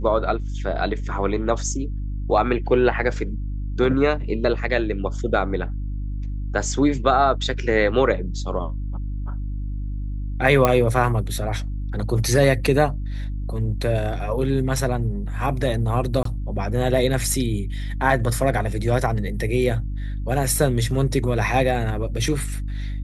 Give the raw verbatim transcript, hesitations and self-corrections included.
بقعد الف الف حوالين نفسي واعمل كل حاجه في الدنيا الا الحاجه اللي المفروض اعملها. تسويف بقى بشكل مرعب بصراحه. ايوه ايوه فاهمك بصراحه. انا كنت زيك كده. كنت آه، اقول مثلا هبدا النهارده، وبعدين الاقي نفسي قاعد بتفرج على فيديوهات عن الانتاجيه، وانا اصلا مش منتج ولا حاجه. انا ب- بشوف